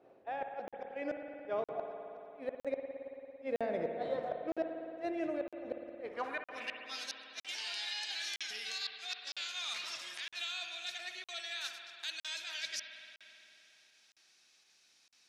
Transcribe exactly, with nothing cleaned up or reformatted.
ਰਹਿਣਗੇ ਕਿਉਂਕਿ